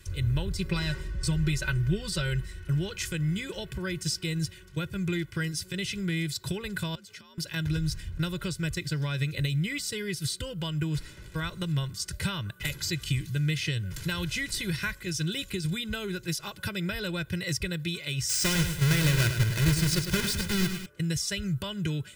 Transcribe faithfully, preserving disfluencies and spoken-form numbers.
in multiplayer, zombies, and Warzone, and watch for new operator skins, weapon blueprints, finishing moves, calling cards, charms, emblems, and other cosmetics arriving in a new series of store bundles throughout the months to come. Execute the mission. Now, due to hackers and leakers, we know that this upcoming melee weapon is going to be a Scythe melee weapon, and this is supposed to be in the same bundle